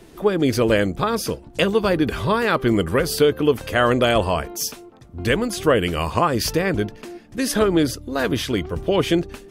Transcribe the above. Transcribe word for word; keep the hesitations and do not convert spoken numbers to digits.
square metre land parcel, elevated high up in the dress circle of Carindale Heights. Demonstrating a high standard, this home is lavishly proportioned